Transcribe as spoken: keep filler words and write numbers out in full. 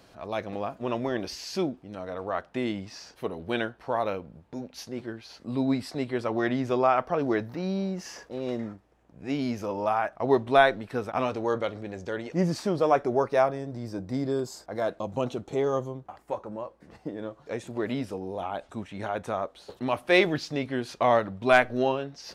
I like them a lot. When I'm wearing the suit, you know, I gotta rock these for the winter. Prada boot sneakers, Louis sneakers. I wear these a lot. I probably wear these and these a lot. I wear black because I don't have to worry about them being as dirty. These are shoes I like to work out in. These Adidas. I got a bunch of pair of them. I fuck them up, you know. I used to wear these a lot. Gucci high tops. My favorite sneakers are the black ones.